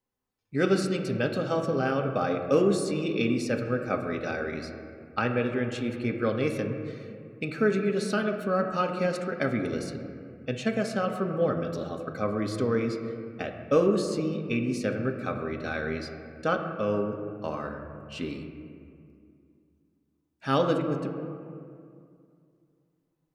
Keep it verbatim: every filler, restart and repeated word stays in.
You're listening to Mental Health Aloud by O C eighty-seven Recovery Diaries. I'm Editor-in-Chief Gabriel Nathan, encouraging you to sign up for our podcast wherever you listen, and check us out for more mental health recovery stories at O C eighty-seven recovery diaries dot org. How living with depression